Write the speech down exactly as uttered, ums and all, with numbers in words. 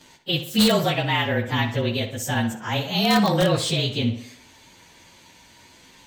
It feels like a matter of time till we get the Suns. I am a little shaken